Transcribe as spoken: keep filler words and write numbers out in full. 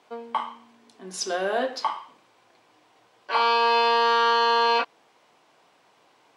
and slurred.